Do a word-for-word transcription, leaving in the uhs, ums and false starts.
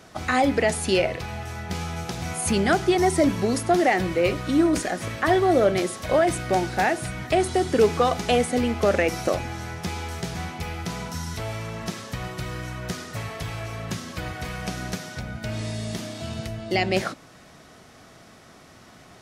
al brasier. Si no tienes el busto grande y usas algodones o esponjas, este truco es el incorrecto. La mejor